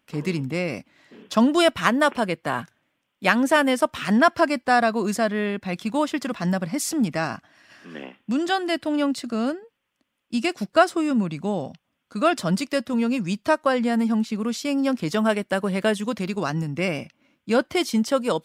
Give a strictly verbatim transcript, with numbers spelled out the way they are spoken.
개들인데 정부에 반납하겠다. 양산에서 반납하겠다라고 의사를 밝히고 실제로 반납을 했습니다. 네. 문 전 대통령 측은 이게 국가 소유물이고 그걸 전직 대통령이 위탁 관리하는 형식으로 시행령 개정하겠다고 해가지고 데리고 왔는데 여태 진척이 없